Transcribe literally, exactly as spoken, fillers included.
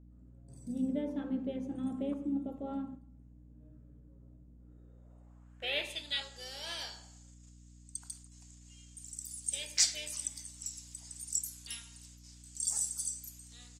நீங்க சாமி பேசணும், பேசுங்க பாப்பா. பேசுங்க அவங்க. பேசு பேசு. ம். ம்.